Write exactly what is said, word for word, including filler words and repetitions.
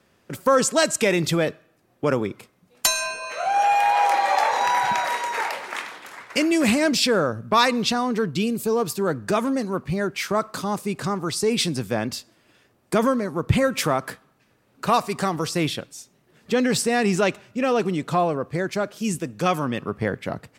But first, let's get into it. What a week. In New Hampshire, Biden challenger Dean Phillips threw a government repair truck coffee conversations event. Government repair truck coffee conversations. Do you understand? He's like, you know, like when you call a repair truck, he's the government repair truck.